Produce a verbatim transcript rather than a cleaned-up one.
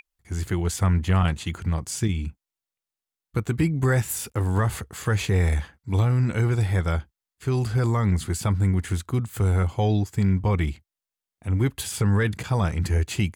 as if it was some giant she could not see. But the big breaths of rough, fresh air, blown over the heather, filled her lungs with something which was good for her whole thin body, and whipped some red colour into her cheeks